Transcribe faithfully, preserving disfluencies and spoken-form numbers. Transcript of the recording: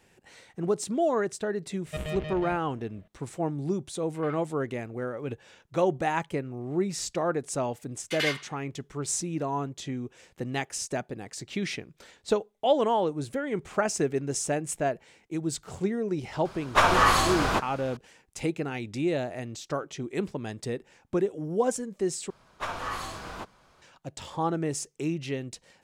And what's more, it started to flip around and perform loops over and over again, where it would go back and restart itself instead of trying to proceed on to the next step in execution. So all in all, it was very impressive in the sense that it was clearly helping think through how to take an idea and start to implement it, but it wasn't this sort of autonomous agent